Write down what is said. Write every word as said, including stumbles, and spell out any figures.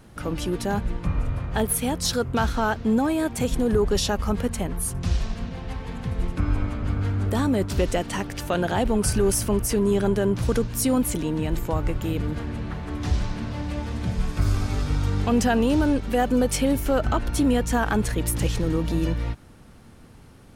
Computer als Herzschrittmacher neuer technologischer Kompetenz. Damit wird der Takt von reibungslos funktionierenden Produktionslinien vorgegeben. Unternehmen werden mit Hilfe optimierter Antriebstechnologien